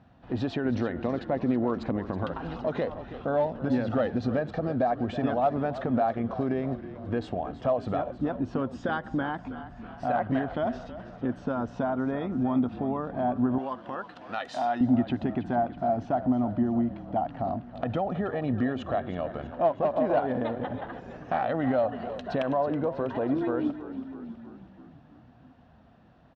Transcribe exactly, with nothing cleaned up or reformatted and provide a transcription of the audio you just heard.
is just here to drink. Don't expect any words coming from her. Okay, Earl, this yes. is great. This event's coming back. We're seeing yep. a lot of events come back, including this one. Tell us about yep. it. Yep, so it's S A C Mac uh, Beer Fest. It's uh, Saturday, one to four at Riverwalk Park. Nice. Uh, you can get your tickets at uh, Sacramento Beer Week dot com. I don't hear any beers cracking open. Oh, let's oh, do that. Oh, yeah, yeah, yeah. Ah, here we go. Tamara, I'll let you go first. Ladies first.